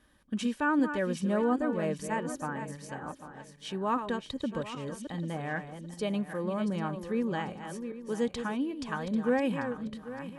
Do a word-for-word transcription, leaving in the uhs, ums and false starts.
When she found that there was no other way of satisfying herself, she walked up to the bushes, and there, standing forlornly on three legs, was a tiny Italian greyhound.